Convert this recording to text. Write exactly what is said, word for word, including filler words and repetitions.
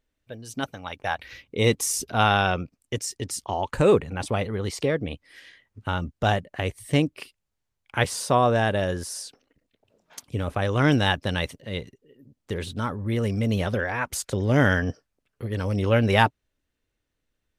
And it's nothing like that. It's um, it's it's all code, and that's why it really scared me. Um, but I think I saw that as, you know, if I learn that, then I, I there's not really many other apps to learn. You know, when you learn the app